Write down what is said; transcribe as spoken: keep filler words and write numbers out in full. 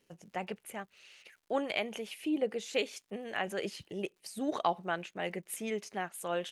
Also, da gibt's ja unendlich viele Geschichten. Also, ich le suche auch manchmal gezielt nach solchen